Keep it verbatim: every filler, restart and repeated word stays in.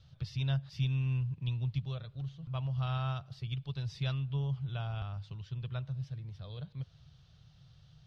campesina sin ningún tipo de recursos. Vamos a seguir potenciando la solución de plantas desalinizadoras.